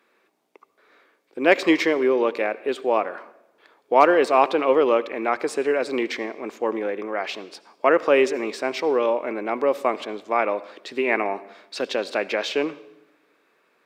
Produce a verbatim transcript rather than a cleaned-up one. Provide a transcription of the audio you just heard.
The next nutrient we will look at is water. Water is often overlooked and not considered as a nutrient when formulating rations. Water plays an essential role in a number of functions vital to the animal, such as digestion,